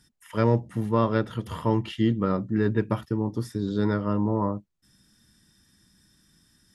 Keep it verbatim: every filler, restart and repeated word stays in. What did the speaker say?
vraiment pouvoir être tranquille. Bah, les départementaux, c'est généralement